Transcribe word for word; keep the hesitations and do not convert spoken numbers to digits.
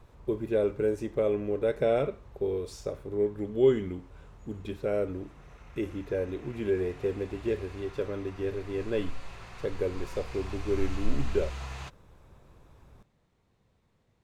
hôpital principal mo Dakar ko safrordu ɓoyndu udditandu e hitande ujunere temedde jeetati e capanɗe jeetati e nayyi caggal nde safrordu gore ndu udda